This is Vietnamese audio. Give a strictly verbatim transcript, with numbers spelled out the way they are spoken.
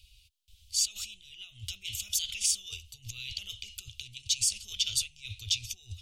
Sau khi nới lỏng các biện pháp giãn cách xã hội cùng với tác động tích cực từ những chính sách hỗ trợ doanh nghiệp của chính phủ,